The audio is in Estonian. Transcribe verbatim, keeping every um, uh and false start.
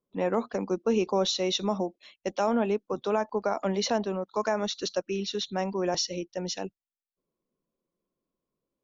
rohkem kui põhikoosseisu mahub ja Tauno Lipu tulekuga on lisandunud kogemust ja stabiilsust mängu ülesehitamisel.